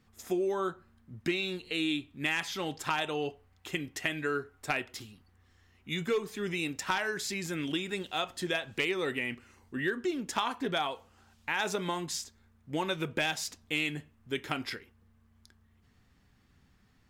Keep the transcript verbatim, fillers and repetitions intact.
for being a national title contender type team. You go through the entire season leading up to that Baylor game where you're being talked about as amongst one of the best in the country.